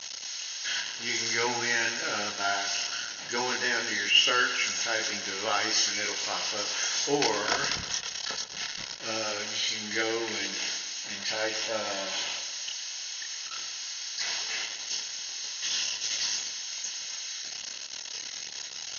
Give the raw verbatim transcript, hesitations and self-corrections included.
You can go in uh, by going down to your search and typing device, and it'll pop up. Or uh, you can go and, and type uh,